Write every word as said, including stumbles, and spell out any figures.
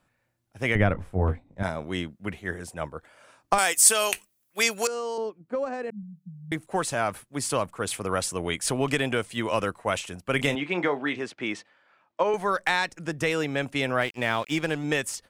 I think I got it before uh, we would hear his number. All right, so we will go ahead and we, of course, have we still have Chris for the rest of the week, so we'll get into a few other questions. But again, you can go read his piece over at the Daily Memphian right now, even amidst